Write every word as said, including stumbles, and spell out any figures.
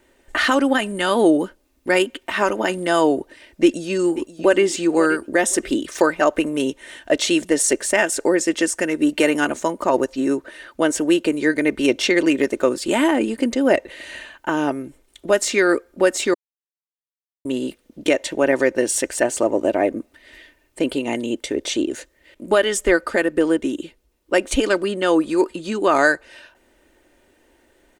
how do I know, right? How do I know that you, that you what is your what is, recipe for helping me achieve this success? Or is it just going to be getting on a phone call with you once a week and you're going to be a cheerleader that goes, yeah, you can do it. Um, what's your, what's your, me get to whatever the success level that I'm thinking I need to achieve? What is their credibility? Like Taylor, we know you, you are